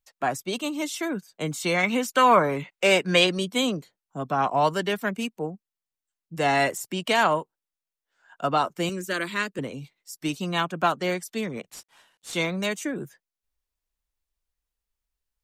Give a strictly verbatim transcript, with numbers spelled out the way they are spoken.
by speaking his truth and sharing his story, it made me think about all the different people that speak out about things that are happening, speaking out about their experience, sharing their truth.